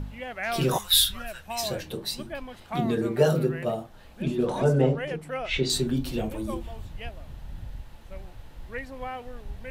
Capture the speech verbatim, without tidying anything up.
qui reçoivent un message toxique. Il ne le garde pas, il le remet chez celui qui l'a envoyé.